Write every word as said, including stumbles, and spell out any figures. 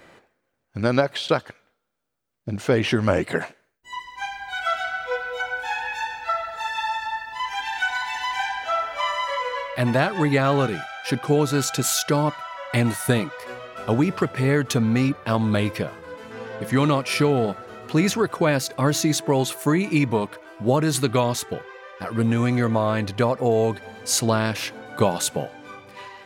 in the next second and face your Maker. And that reality should cause us to stop and think. Are we prepared to meet our Maker? If you're not sure, please request R C Sproul's free ebook, What is the Gospel? At renewing your mind dot org slash gospel.